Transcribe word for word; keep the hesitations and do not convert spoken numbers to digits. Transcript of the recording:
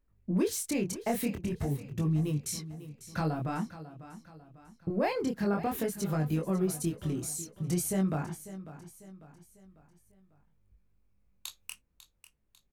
Which state Efik people dominate? Calabar. When the Calabar festival they always take place? December.